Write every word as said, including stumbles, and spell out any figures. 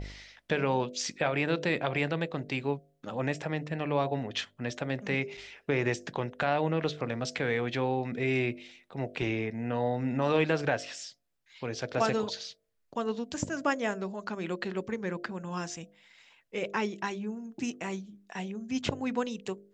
pero si- abriéndote, abriéndome contigo, honestamente no lo hago mucho. Honestamente, eh, des- con cada uno de los problemas que veo, yo eh, como que no, no doy las gracias por esa clase de Cuando, cosas. cuando tú te estés bañando, Juan Camilo, que es lo primero que uno hace, eh, hay, hay un, di- hay, hay un dicho muy bonito